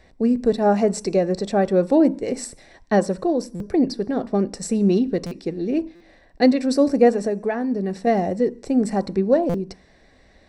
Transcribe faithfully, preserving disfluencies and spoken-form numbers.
We put our heads together to try to avoid this, as of course the prince would not want to see me particularly, and it was altogether so grand an affair that things had to be weighed.